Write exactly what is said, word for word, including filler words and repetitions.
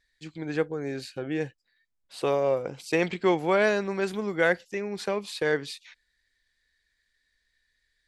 de comida japonesa, sabia? Só sempre que eu vou é no mesmo lugar que tem um self-service.